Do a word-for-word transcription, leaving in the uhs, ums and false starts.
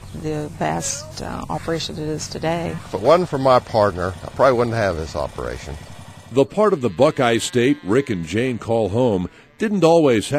the vast uh, operation it is today. If it wasn't for my partner, I probably wouldn't have this operation. The part of the Buckeye State Rick and Jane call home didn't always